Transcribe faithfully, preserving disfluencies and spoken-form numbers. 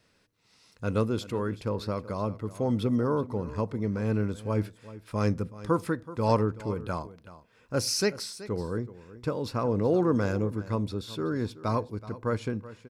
Another story tells how God performs a miracle in helping a man and his wife find the perfect daughter to adopt. A sixth story tells how an older man overcomes a serious bout with depression